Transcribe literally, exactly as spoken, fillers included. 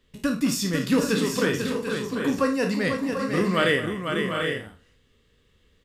Tantissime ghiotte sorprese, in compagnia di me, Bruno Arena.